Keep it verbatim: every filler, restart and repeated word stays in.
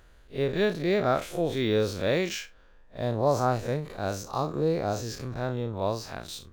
He appeared to be about forty years of age, and was, I think, as ugly as his companion was handsome.